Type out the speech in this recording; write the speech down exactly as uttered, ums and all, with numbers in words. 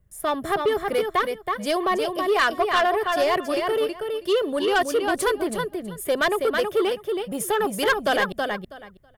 ସମ୍ଭାବ୍ୟ କ୍ରେତା ଯେଉଁମାନେ ଏହି ଆଗକାଳର ଚେୟାର ଗୁଡ଼ିକରେ କି ମୂଲ୍ୟ ଅଛି ବୁଝନ୍ତିନି, ସେମାନଙ୍କୁ ଦେଖିଲେ ଭୀଷଣ ବିରକ୍ତ ଲାଗେ।